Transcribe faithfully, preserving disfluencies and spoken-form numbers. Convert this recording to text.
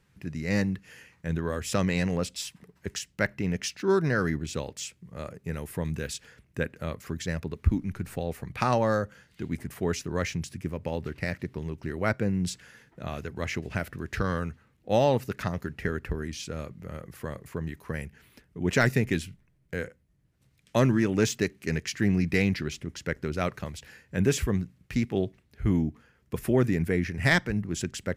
to the end, and there are some analysts expecting extraordinary results, uh, you know, from this. That, uh, for example, that Putin could fall from power, that we could force the Russians to give up all their tactical nuclear weapons, uh, that Russia will have to return all of the conquered territories uh, uh, from, from Ukraine, which I think is uh, unrealistic and extremely dangerous to expect those outcomes. And this from people who, before the invasion happened, was expecting